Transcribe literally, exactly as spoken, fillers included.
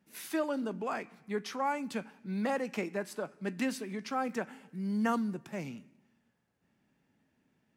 Fill in the blank. You're trying to medicate. That's the medicinal. You're trying to numb the pain.